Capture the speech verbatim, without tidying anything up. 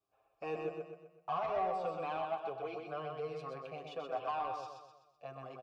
And I also now have to wait nine days where I can't show the house and like